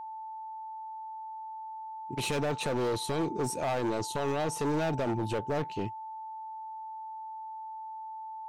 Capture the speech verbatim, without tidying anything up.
Bir şeyler çalıyorsun. Aynen. Sonra seni nereden bulacaklar ki?